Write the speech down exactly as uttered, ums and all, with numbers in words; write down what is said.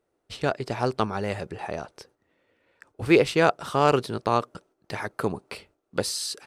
أشياء يتحلطم عليها بالحياة، وفي أشياء خارج نطاق تحكمك، بس